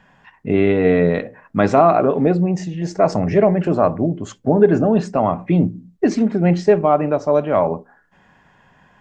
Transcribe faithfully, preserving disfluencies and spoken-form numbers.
É, mas há o mesmo índice de distração. Geralmente os adultos, quando eles não estão afim, eles simplesmente se evadem da sala de aula.